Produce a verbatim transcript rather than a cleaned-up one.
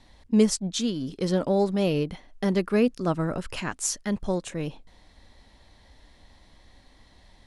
Miss G is an old maid and a great lover of cats and poultry.